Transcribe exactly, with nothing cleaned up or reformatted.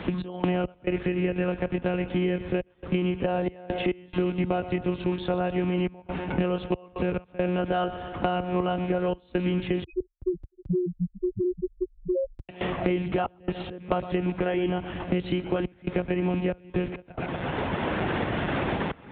in zone alla periferia della capitale Kiev. In Italia è acceso il dibattito sul salario minimo. Nello sport Rafael Nadal a Roland Garros vince e il Galles batte l'Ucraina e si qualifica per i mondiali del Qatar.